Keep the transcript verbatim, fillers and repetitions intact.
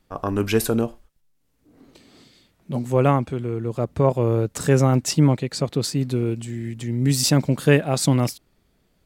un objet sonore. Donc voilà un peu le, le rapport euh, très intime en quelque sorte aussi de, du, du musicien concret à son instrument.